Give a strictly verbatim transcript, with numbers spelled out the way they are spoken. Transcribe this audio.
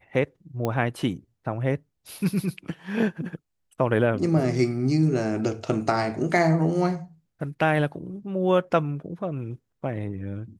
Hết, mua hai chỉ xong hết. Sau đấy là Nhưng mà hình như là đợt thần tài cũng cao đúng không anh? thần tài là cũng mua tầm cũng phần phải